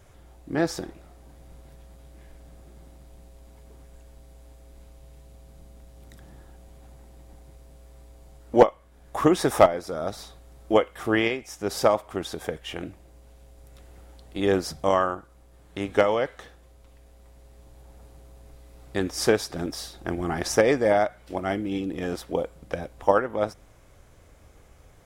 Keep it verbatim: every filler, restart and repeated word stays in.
missing. What crucifies us, what creates the self-crucifixion, is our egoic insistence. And when I say that, what I mean is what that part of us